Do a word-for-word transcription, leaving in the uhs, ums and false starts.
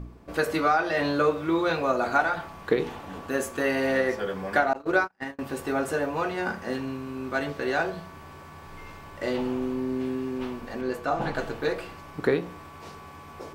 Festival en Loud Blue en Guadalajara. Okay. Desde Caradura en Festival Ceremonia, en Bar Imperial, en, en el estado, en Ecatepec. Okay.